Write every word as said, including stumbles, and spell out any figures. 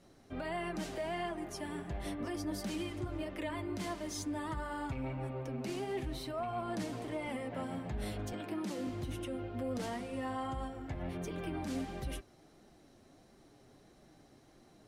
БМТ летять, блисну світлом, як рання весна. Тобі ж усього не треба, тільки миттю, щоб була я, тільки миттю.